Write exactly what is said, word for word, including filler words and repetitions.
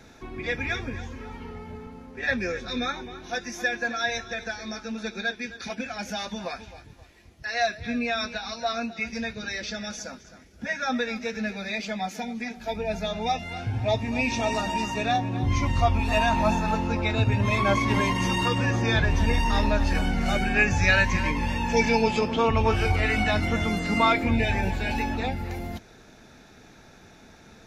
Bilebiliyor muyuz? Bilemiyoruz ama hadislerden, ayetlerden anladığımıza göre bir kabir azabı var. Eğer dünyada Allah'ın dediğine göre yaşamazsan, Peygamberin dediğine göre yaşamazsan bir kabir azabı var. Rabbim inşallah bizlere şu kabirlere hazırlıklı gelebilmeyi nasip edin. Şu kabir ziyaretini anlatıyor. Kabirleri ziyaret edin. Çocuğunuzun, torununuzun elinden tutun. Cuma günleri özellikle